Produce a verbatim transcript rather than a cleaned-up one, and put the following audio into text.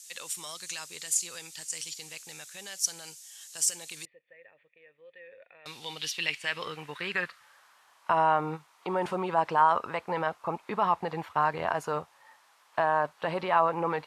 nicht auf morgen glaube ich, dass sie eben tatsächlich den wegnehmen können, sondern dass dann eine gewisse Zeit auch vergehen würde, ähm, wo man das vielleicht selber irgendwo regelt. Ähm, immerhin für mich war klar, wegnehmen kommt überhaupt nicht in Frage. Also äh, da hätte ich auch nochmal